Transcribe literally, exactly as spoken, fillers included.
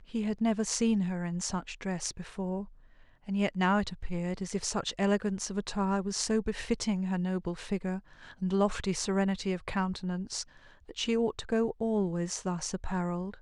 He had never seen her in such dress before, and yet now it appeared as if such elegance of attire was so befitting her noble figure and lofty serenity of countenance that she ought to go always thus apparelled.